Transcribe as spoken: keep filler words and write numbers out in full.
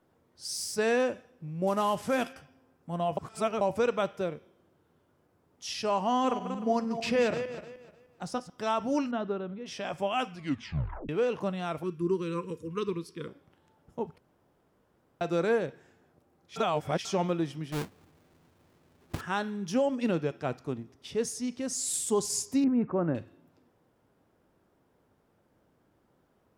سه منافق، منافق کافر بدتر. چهار منکر، اصلا قبول نداره، میگه شفاعت دیگه ول کنی حرفا دروغ اینا آخونده درست کرد. خب نداره شفاعت شاملش میشه. پنجم اینو دقت کنید، کسی که سستی میکنه،